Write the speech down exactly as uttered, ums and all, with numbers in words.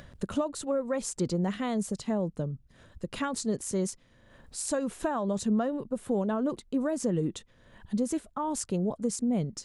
The clogs were arrested in the hands that held them. The countenances so fell not a moment before now looked irresolute, and as if asking what this meant.